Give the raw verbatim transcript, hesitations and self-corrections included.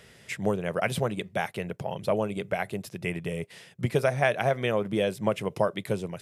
more than ever. I just wanted to get back into Palms. I wanted to get back into the day to day because I had I haven't been able to be as much of a part because of my